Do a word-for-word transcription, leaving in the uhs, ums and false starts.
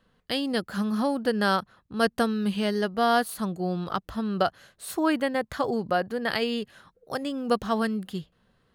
ꯑꯩꯅ ꯈꯪꯍꯧꯗꯅ ꯃꯇꯝ ꯍꯦꯜꯂꯕ ꯁꯪꯒꯣꯝ ꯑꯐꯝꯕ ꯁꯣꯏꯗꯅ ꯊꯛꯎꯕ ꯑꯗꯨꯅ ꯑꯩ ꯑꯣꯅꯤꯡꯕ ꯐꯥꯎꯍꯟꯈꯤ꯫